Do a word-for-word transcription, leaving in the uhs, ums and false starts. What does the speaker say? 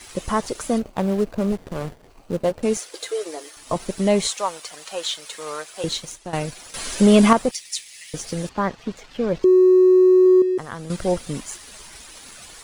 The Patuxent and the Wikamukma, with their coast between them, offered no strong temptation to a rapacious foe, and the inhabitants rejoiced in the fancied security and unimportance